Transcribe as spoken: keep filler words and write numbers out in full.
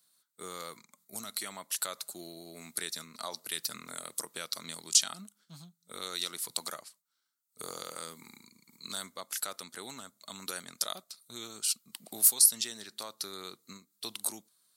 Una că eu am aplicat cu un prieten, alt prieten apropiat al meu, Lucian, uh-huh. El e fotograf. Noi am aplicat împreună, amândoi am intrat și a fost în genere tot, tot grup